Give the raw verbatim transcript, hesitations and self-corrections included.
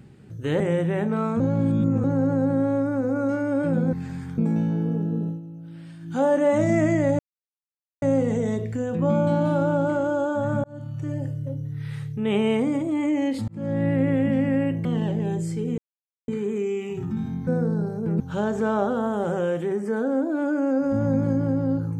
There हर एक बात नेस्तर कैसी हजार